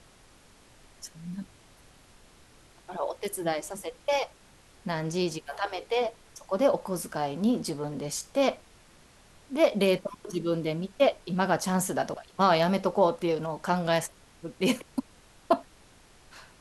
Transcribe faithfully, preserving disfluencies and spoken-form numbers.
そうなだからお手伝いさせて、何じいじか貯めて、そこでお小遣いに自分でして、で、レートも自分で見て、今がチャンスだとか、今はやめとこうっていうのを考えするっていう。